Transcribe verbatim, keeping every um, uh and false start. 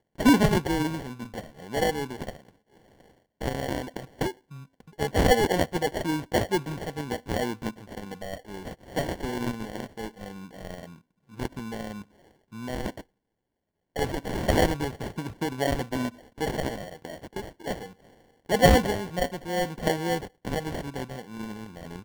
Anybody dream can be done, and whatever they have. And I think another aspect that proves that would be something that I would be concerned about is separating the effort and um, making them not as competitive as we would want to be for someone like that. Listen, LeBron James, Michael Jordan, Tiger Woods, never said they don't need any money.